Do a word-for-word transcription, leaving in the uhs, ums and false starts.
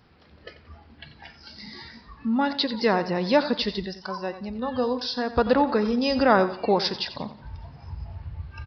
Мальчик дядя, я хочу тебе сказать, немного лучшая подруга, я не играю в кошечку.